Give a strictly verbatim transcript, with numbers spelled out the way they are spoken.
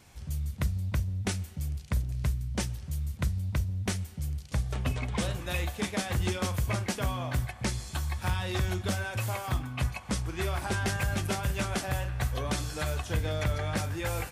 When they kick at your front door, how you gonna come? With your hands on your head or on the trigger of your